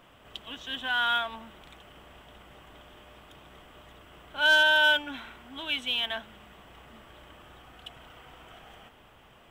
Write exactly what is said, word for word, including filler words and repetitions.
This is um uh, Louisiana.